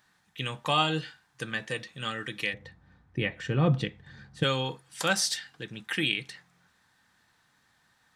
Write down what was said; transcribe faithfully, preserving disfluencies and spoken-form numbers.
you know, call the method in order to get the actual object. So first, let me create